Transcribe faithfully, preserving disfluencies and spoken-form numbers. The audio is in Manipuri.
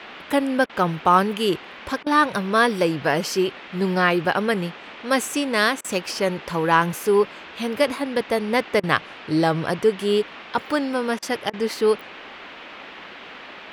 ꯑꯀꯟꯕ ꯀꯝꯄꯥꯎꯟꯒꯤ ꯐꯛꯂꯥꯡ ꯑꯃ ꯂꯩꯕ ꯑꯁꯤ ꯅꯨꯡꯉꯥꯏꯕ ꯑꯃꯅꯤ, ꯃꯁꯤꯅ ꯁꯦꯛꯁꯟ ꯊꯧꯔꯥꯡꯁꯨ ꯍꯦꯟꯒꯠꯍꯟꯕꯇ ꯅꯠꯇꯅ ꯂꯝ ꯑꯗꯨꯒꯤ ꯑꯄꯨꯟꯕ ꯃꯁꯛ ꯑꯗꯨꯁꯨ